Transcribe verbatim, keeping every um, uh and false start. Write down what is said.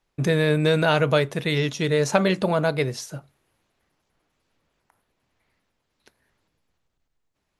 드는 아르바이트를 일주일에 삼 일 동안 하게 됐어.